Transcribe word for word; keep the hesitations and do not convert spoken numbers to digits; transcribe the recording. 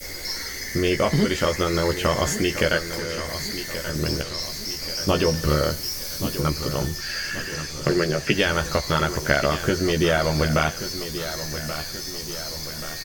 Még akkor is az lenne, hogyha a sneakerek nagyobb, nem tudom, hogy mondjam, figyelmet kapnának akár a közmédiában, vagy bár